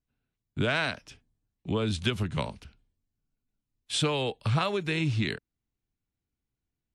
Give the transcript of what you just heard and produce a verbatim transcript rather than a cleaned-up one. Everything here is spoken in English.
That was difficult. So how would they hear?